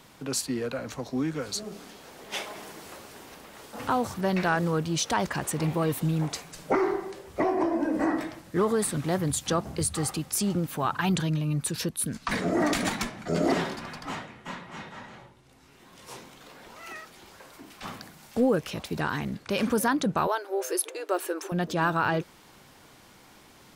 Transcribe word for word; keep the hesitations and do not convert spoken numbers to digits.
dass die Herde einfach ruhiger ist. Auch wenn da nur die Stallkatze den Wolf mimt. Loris und Levins Job ist es, die Ziegen vor Eindringlingen zu schützen. Ruhe kehrt wieder ein. Der imposante Bauernhof ist über fünfhundert Jahre alt.